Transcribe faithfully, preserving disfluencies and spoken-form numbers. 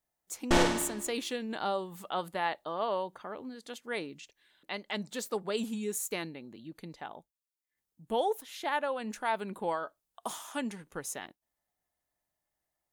tingling sensation of of that, oh, Carlton has just raged. And and just the way he is standing, that you can tell. Both Shadow and Travancore, one hundred percent.